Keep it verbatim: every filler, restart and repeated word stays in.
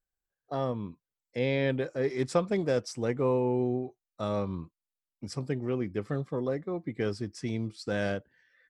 Um, and uh, it's something that's Lego. Um, it's something really different for Lego because it seems that